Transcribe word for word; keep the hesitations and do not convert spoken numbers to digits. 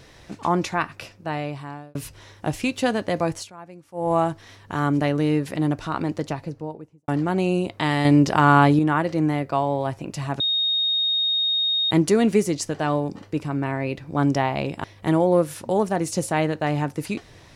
on track. They have a future that they're both striving for. Um, they live in an apartment that Jack has bought with his own money and are united in their goal, I think, to have a and do envisage that they'll become married one day. And all of all of that is to say that they have the future.